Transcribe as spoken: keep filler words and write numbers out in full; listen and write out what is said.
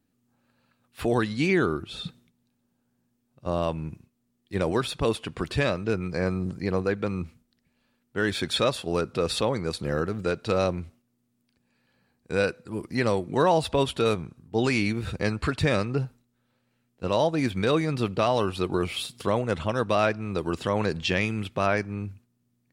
For years, um, you know, we're supposed to pretend, and, and you know, they've been very successful at uh, sowing this narrative that, um, that, you know, we're all supposed to believe and pretend that all these millions of dollars that were thrown at Hunter Biden, that were thrown at James Biden,